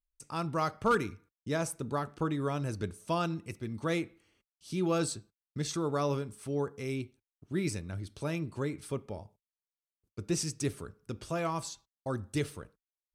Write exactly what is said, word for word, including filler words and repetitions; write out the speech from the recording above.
on Brock Purdy. Yes, the Brock Purdy run has been fun. It's been great. He was Mister Irrelevant for a reason. Now, he's playing great football, but this is different. The playoffs are different.